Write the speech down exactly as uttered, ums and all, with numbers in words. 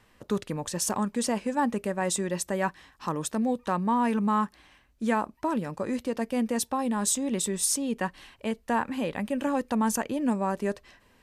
Tutkimuksessa on kyse hyväntekeväisyydestä ja halusta muuttaa maailmaa, ja paljonko yhtiötä kenties painaa syyllisyys siitä, että heidänkin rahoittamansa innovaatiot